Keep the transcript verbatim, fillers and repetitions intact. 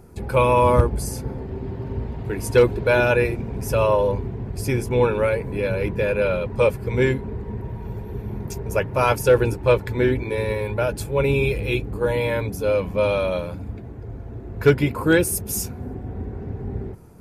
to carbs. Pretty stoked about it. You saw, you see this morning, right? Yeah, I ate that uh, puff kamut. It was like five servings of puff kamut and then about twenty-eight grams of uh, cookie crisps.